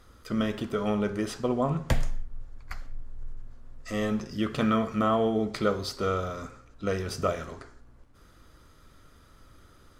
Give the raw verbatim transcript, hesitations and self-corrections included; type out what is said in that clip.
to make it the only visible one. And you can now close the layers dialog.